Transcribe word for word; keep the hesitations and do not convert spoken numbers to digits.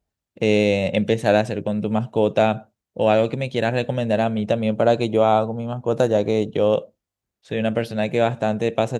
eh, empezar a hacer con tu mascota o algo que me quieras recomendar a mí también para que yo haga con mi mascota, ya que yo soy una persona que bastante pasa